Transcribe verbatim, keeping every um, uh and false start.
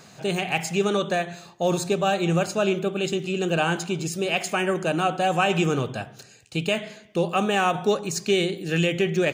हैं, x given होता है और उसके बाद इन्वर्स वाली इंटरपोलेशन की लैग्रांज की जिसमें एक्स फाइंड आउट करना होता है, वाई गिवन होता है। ठीक है, तो अब मैं आपको इसके रिलेटेड जो